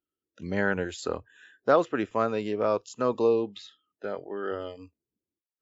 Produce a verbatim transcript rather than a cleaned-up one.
the Mariners. So that was pretty fun. They gave out snow globes that were um,